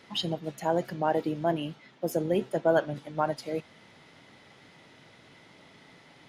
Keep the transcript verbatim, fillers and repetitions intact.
The adoption of metallic commodity money was a late development in monetary theory.